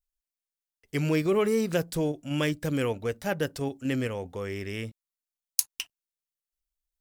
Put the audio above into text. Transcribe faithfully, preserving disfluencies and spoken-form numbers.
Imwe iguru ria ithatu maita mirongo itandatu ni mirongo iri.